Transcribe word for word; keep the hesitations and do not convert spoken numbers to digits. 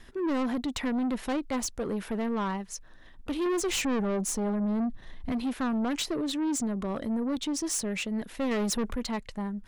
Mill had determined to fight desperately for their lives, but he was a shrewd old sailorman, and he found much that was reasonable in the witch's assertion that fairies would protect them,